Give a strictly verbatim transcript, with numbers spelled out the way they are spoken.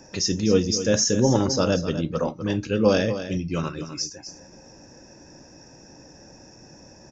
che se Dio esistesse l'uomo non sarebbe libero, mentre lo è, quindi Dio non esiste.